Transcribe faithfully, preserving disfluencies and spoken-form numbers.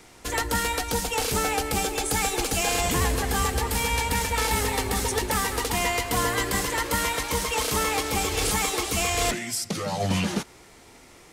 Face down.